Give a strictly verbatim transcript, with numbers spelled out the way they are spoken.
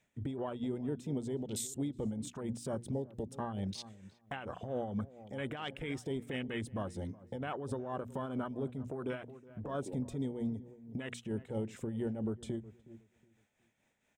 B Y U, and your team was able to sweep them in straight sets multiple times at home, and it got K-State fan base buzzing. And that was a lot of fun, and I'm looking forward to that buzz continuing next year, Coach, for year number two.